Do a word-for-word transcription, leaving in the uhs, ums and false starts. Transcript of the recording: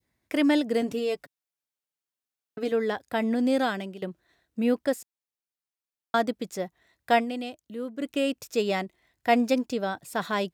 ക്രിമൽ ഗ്രന്ഥിയേക്കാൾ കുറഞ്ഞ അളവിലുള്ള കണ്ണുനീർ ആണെങ്കിലും മ്യൂക്കസ് ഉത്പാദിപ്പിച്ച് കണ്ണിനെ ലൂബ്രിക്കേറ്റ് ചെയ്യാൻ കൺജങ്ക്റ്റിവ സഹായിക്കുന്നു.